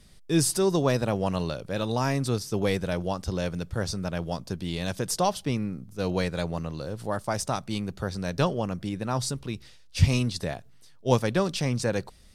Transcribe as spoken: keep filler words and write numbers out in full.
is still the way that I want to live. It aligns with the way that I want to live and the person that I want to be. And if it stops being the way that I want to live, or if I stop being the person that I don't want to be, then I'll simply change that. Or if I don't change that,